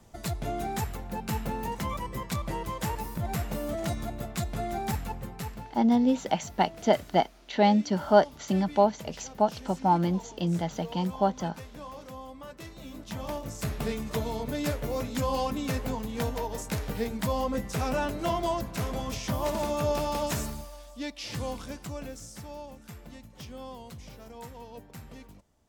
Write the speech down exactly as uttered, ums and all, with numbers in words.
Analysts expected that trend to hurt Singapore's export performance in the second quarter.